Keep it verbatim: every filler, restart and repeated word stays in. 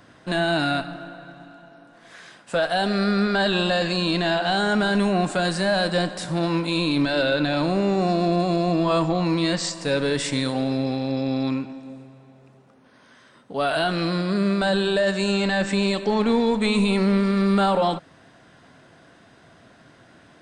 فأما الذين آمنوا فزادتهم إيمانا وهم يستبشرون وأما الذين في قلوبهم مرض